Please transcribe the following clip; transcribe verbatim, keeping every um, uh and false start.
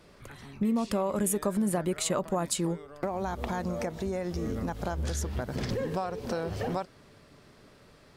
Mimo to ryzykowny zabieg się opłacił. Rola pani Gabrieli naprawdę super. Warto, warto.